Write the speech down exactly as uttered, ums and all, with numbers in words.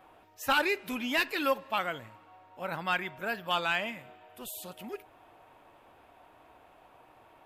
सारी दुनिया के लोग पागल हैं और हमारी ब्रज बालाएं तो सचमुच